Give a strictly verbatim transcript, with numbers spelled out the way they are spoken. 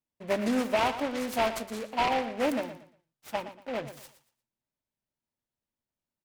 The new Valkyries are to be all women from Earth.